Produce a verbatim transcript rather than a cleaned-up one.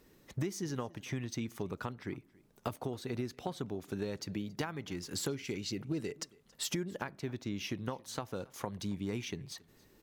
This is an opportunity for the country. Of course, it is possible for there to be damages associated with it. Student activities should not suffer from deviations.